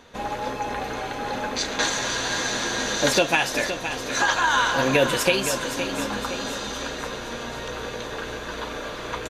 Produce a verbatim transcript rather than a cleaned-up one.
Let's go faster. Let's go faster. There we go, just case. There we go, just case.